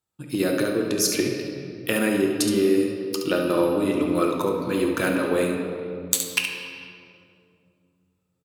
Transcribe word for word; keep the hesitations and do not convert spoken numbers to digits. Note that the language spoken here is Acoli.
i Agago district en aye tye lalo wi lungol kop me Uganda weng